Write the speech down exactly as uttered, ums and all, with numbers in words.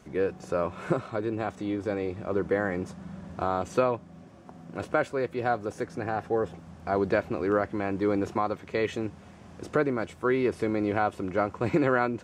good, so I didn't have to use any other bearings. Uh, so especially if you have the six and a half horse, I would definitely recommend doing this modification. It's pretty much free, assuming you have some junk laying around